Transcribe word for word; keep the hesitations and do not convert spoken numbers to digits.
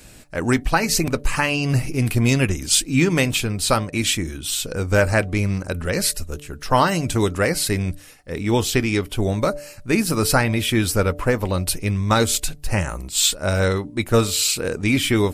Uh, replacing the pain in communities. You mentioned some issues uh, that had been addressed, that you're trying to address in uh, your city of Toowoomba. These are the same issues that are prevalent in most towns, uh, because uh, the issue of